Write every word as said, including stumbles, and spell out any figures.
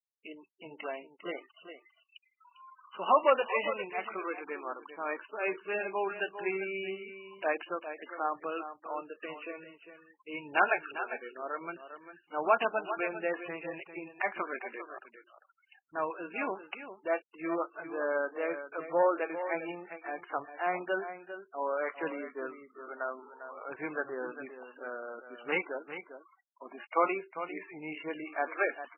in inclined plane. So how about the case in accelerated environment? Now I explained about the three types of examples on the tension in non-accelerated environment. Now what happens when there is tension in accelerated environment? Now assume that you uh, there is a ball that is hanging at some angle, or actually there's, now assume that there is this, uh, this vehicle or this trolley is initially at rest.